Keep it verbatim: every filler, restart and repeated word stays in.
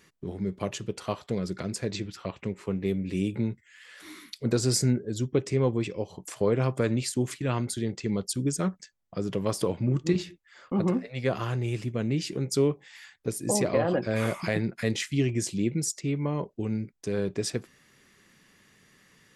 homöopathische Betrachtung, also ganzheitliche Betrachtung von dem legen. Und das ist ein super Thema, wo ich auch Freude habe, weil nicht so viele haben zu dem Thema zugesagt. Also da warst du auch mutig. Mhm. Hat einige, ah nee, lieber nicht und so. Das ist oh, ja gerne. auch äh, ein, ein schwieriges Lebensthema und äh, deshalb